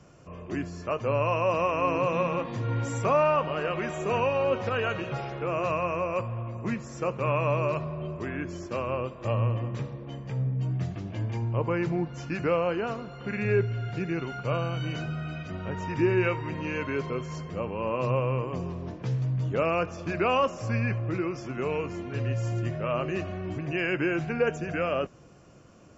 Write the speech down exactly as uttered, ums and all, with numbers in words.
Высота, самая высокая мечта, высота, высота. Обойму тебя я крепкими руками, а тебе я в небе тосковал. Я тебя сыплю звездными стихами, в небе для тебя